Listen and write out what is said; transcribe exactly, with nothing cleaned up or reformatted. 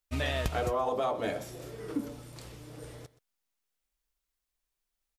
Math. I know all about math.